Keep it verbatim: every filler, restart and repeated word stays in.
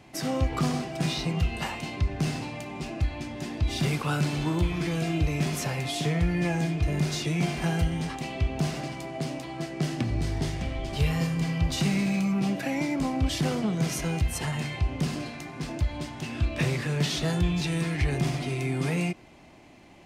错过的醒来，习惯无人理睬释然的期盼，眼睛被蒙上了色彩，配合善解人意。